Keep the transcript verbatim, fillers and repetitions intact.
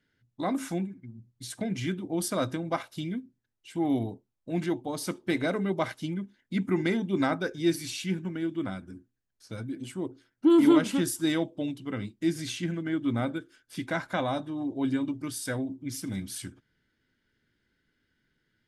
Lá no fundo, escondido, ou sei lá, tem um barquinho, tipo, onde eu possa pegar o meu barquinho, ir pro meio do nada e existir no meio do nada, sabe? E, tipo, eu acho que esse daí é o ponto pra mim. Existir no meio do nada, ficar calado, olhando pro céu em silêncio.